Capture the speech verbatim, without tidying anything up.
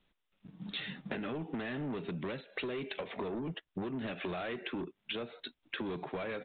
An old man with a breastplate of gold wouldn't have lied to just to acquire